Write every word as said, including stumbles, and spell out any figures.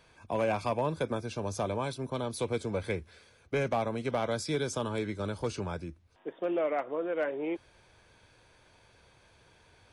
آقای اخوان خدمت شما سلام عرض می‌کنم، صبحتون بخیر. به برنامه بررسی رسانه‌های بیگانه خوش اومدید. بسم الله الرحمن الرحیم.